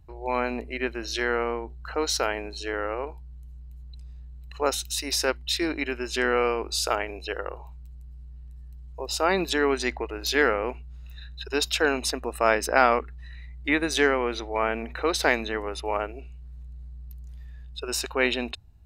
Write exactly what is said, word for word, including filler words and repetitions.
one e to the zero cosine zero plus c sub two e to the zero sine zero. Well, sine zero is equal to zero, so this term simplifies out. E to the zero is one, cosine zero is one, so this equation